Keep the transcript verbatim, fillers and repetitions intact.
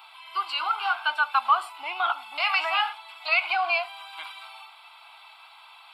तू जेवण घे आत्ताच आता बस. नाही मला प्लेट घेऊन ये.